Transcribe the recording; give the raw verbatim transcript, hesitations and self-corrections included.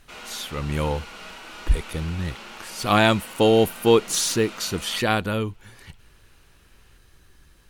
from your pick and mix. I am four foot six of shadow